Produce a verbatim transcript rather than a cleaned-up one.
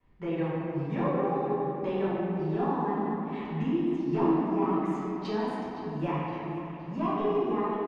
They don't YOLO, they don't yawn. These yak yaks just yak. Yakety yak.